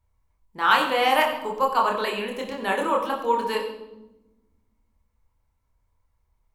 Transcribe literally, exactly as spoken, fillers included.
நாய் வேற குப்பை கவர்களை இழுத்துட்டு நடு ரோட்ல போடுது.